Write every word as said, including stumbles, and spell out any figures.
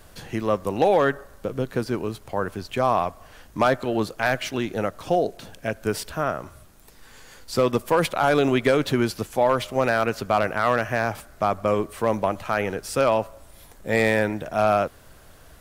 he loved the Lord, but because it was part of his job. Michael was actually in a cult at this time. So the first island we go to is the farthest one out. It's about an hour and a half by boat from Bantayan itself. And uh,